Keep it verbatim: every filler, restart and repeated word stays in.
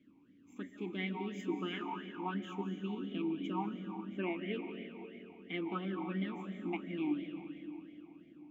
Satydevi Sugar, One Should Be, and John Frederick Adolphus McNair.